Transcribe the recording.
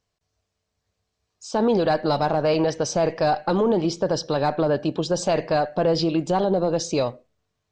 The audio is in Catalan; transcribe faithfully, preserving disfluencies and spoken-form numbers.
S'ha millorat la barra d'eines de cerca amb una llista desplegable de tipus de cerca per agilitzar la navegació.